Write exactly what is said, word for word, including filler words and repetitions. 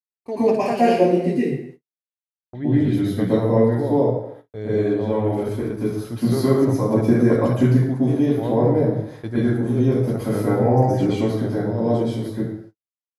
qu'on partage la même idée. Oui, je suis d'accord avec toi. Et genre, le fait d'être tout seul, ça va t'aider à te découvrir toi-même et découvrir tes préférences, les choses que tu aimeras, les choses que